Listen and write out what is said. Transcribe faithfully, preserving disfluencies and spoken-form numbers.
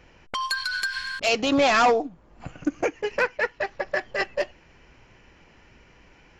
Eddie Meow.